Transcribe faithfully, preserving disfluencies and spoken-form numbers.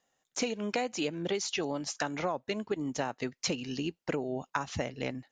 Teyrnged i Emrys Jones gan Robin Gwyndaf yw Teulu Bro a Thelyn.